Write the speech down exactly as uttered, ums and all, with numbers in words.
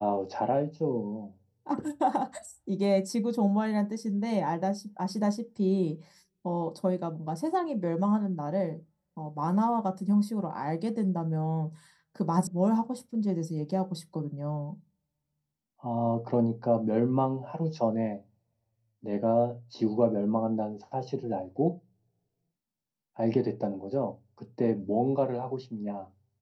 아우, 잘 알죠. 이게 지구 종말이라는 뜻인데 알다시, 아시다시피 어, 저희가 뭔가 세상이 멸망하는 날을 어, 만화와 같은 형식으로 알게 된다면 그 마지막 뭘 하고 싶은지에 대해서 얘기하고 싶거든요. 아, 그러니까 멸망 하루 전에 내가 지구가 멸망한다는 사실을 알고 알게 됐다는 거죠. 그때 뭔가를 하고 싶냐?